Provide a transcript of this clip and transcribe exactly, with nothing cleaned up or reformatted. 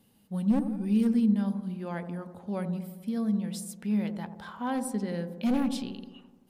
When you really know who you are at your core and you feel in your spirit that positive energy,